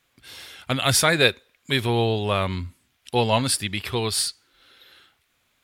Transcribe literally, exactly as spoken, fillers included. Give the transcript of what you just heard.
And I say that with all um, all honesty because